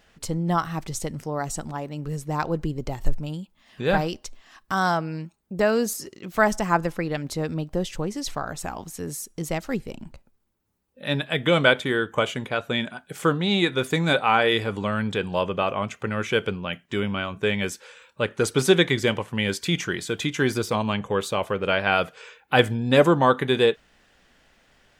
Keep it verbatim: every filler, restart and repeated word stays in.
to not have to sit in fluorescent lighting, because that would be the death of me. Yeah. Right. Um, those, for us to have the freedom to make those choices for ourselves is, is everything. And going back to your question, Kathleen, for me, the thing that I have learned and love about entrepreneurship and like doing my own thing is like the specific example for me is Teachery. So Teachery is this online course software that I have. I've never marketed it.